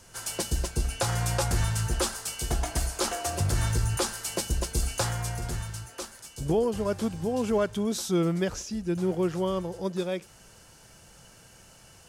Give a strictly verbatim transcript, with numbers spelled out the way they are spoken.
Bonjour à toutes, bonjour à tous, euh, merci de nous rejoindre en direct